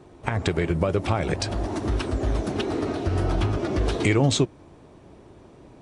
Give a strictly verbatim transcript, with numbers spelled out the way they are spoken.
activated by the pilot. It also